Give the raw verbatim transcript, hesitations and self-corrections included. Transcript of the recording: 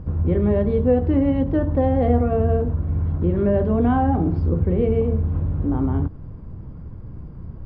Il me dit veux-tu te taire? Il me donna un soufflet, maman.